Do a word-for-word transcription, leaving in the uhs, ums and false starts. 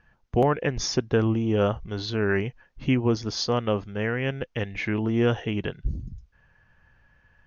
Born in Sedalia, Missouri, he was the son of Marion and Julia Hayden.